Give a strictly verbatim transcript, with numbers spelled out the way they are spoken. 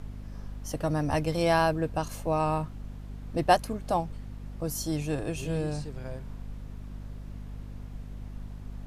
c'est quand même agréable parfois, mais pas tout le temps aussi. Je, Oui, je... c'est vrai.